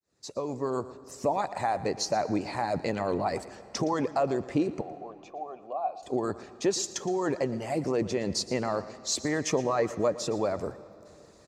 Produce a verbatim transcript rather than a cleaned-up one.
over thought habits that we have in our life toward other people, or toward lust, or just toward a negligence in our spiritual life whatsoever.